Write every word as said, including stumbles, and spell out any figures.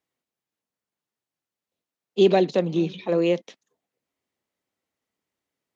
إيه بقى اللي بتعمليه في الحلويات؟